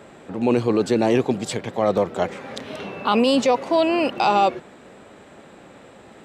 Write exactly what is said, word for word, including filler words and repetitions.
মনে হলো যে না এরকম কিছু একটা করা দরকার? আমি যখন